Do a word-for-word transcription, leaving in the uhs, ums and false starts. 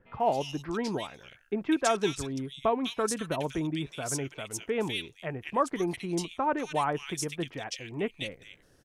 called the Dreamliner. In two thousand three, Boeing started developing the seven eighty-seven family, and its marketing team thought it wise to give the jet a nickname.